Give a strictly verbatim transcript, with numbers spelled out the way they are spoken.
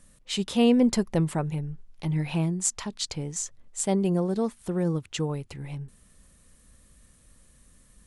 She came and took them from him, and her hands touched his, sending a little thrill of joy through him.